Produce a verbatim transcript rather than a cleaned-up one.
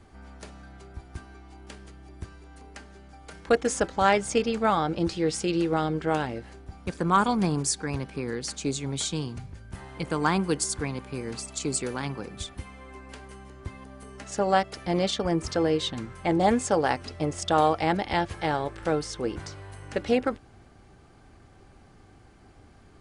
Put the supplied C D ROM into your C D ROM drive. If the model name screen appears, choose your machine. If the language screen appears, choose your language. Select Initial Installation and then select Install M F L Pro Suite. The paper